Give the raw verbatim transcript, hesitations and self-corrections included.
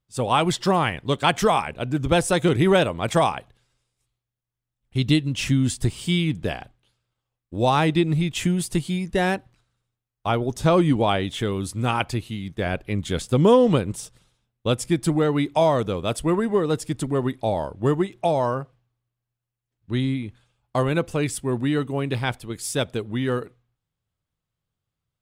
So I was trying. Look, I tried. I did the best I could. He read them. I tried. He didn't choose to heed that. Why didn't he choose to heed that? I will tell you why he chose not to heed that in just a moment. Let's get to where we are, though. That's where we were. Let's get to where we are. Where we are, we are in a place where we are going to have to accept that we are